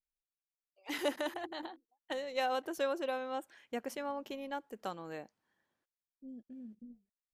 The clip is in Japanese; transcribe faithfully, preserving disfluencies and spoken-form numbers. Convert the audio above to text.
いや、私も調べます。屋久島も気になってたので。うんうんうん。